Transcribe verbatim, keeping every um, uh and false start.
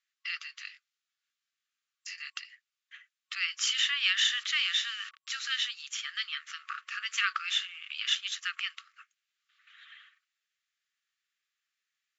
对对对，对对对对，其实也是，这也是就算是以前的年份吧，它的价格是也是一直在变动的。